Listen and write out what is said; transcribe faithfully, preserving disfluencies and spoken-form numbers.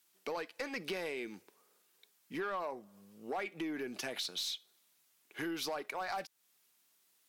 But, like, in the game, you're a white dude in Texas who's, like, like I,